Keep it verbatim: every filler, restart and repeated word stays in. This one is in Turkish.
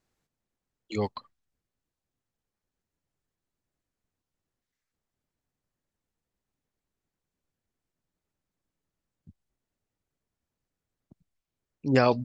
Yok. Ya